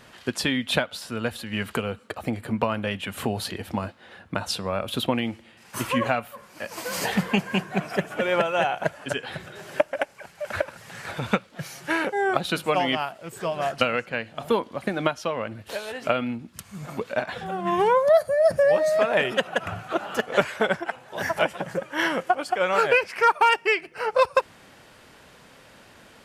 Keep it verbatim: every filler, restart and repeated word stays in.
The two chaps to the left of you have got, a, I think, a combined age of forty, if my maths are right. I was just wondering if you have... Funny about that. Is it... I was just wondering it's if... That. It's not that. No, OK. I thought... I think the maths are right, anyway. Yeah, um, What's funny? What's going on here? He's crying!